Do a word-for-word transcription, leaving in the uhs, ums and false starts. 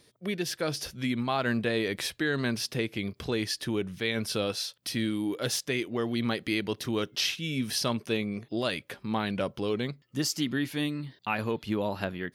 We discussed the modern-day experiments taking place to advance us to a state where we might be able to achieve something like mind uploading. This debriefing, I hope you all have your